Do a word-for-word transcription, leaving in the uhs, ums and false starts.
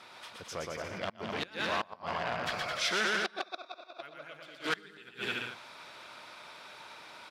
It's like, like I'm going to yeah. drop my ass. Sure. I would have to agree with you.